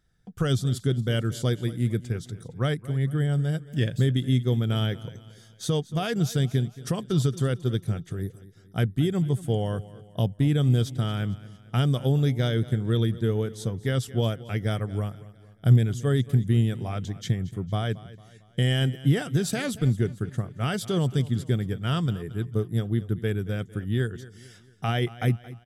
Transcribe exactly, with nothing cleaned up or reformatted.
President's good and bad are slightly egotistical, right? Can we agree on that? Yes. Maybe egomaniacal. So Biden's thinking, Trump is a threat to the country. I beat him before. I'll beat him this time. I'm the only guy who can really do it. So guess what? I got to run. I mean, it's very convenient logic change for Biden. And, yeah, this has been good for Trump. Now, I still don't think he's going to get nominated, but, you know, we've debated that for years. I, I